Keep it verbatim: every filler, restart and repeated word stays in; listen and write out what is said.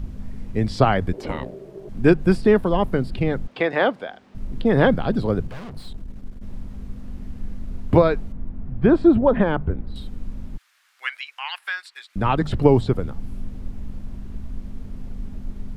inside the ten. This, this Stanford offense can't can't have that. You can't have that. I just let it bounce. But this is what happens when the offense is not explosive enough.